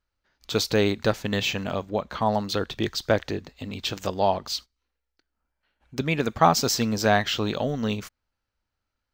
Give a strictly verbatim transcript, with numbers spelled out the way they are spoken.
just a definition of what columns are to be expected in each of the logs. The meat of the processing is actually only